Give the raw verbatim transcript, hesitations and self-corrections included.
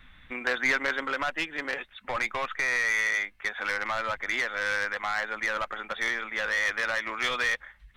dels dies més emblemàtics i més bonicos que, que celebrem a les vaqueries. Eh, demà és el dia de la presentació i és el dia de, de la il·lusió de,